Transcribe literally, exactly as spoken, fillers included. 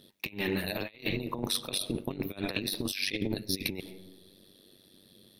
gingen Reinigungskosten und Vandalismusschäden signifikant.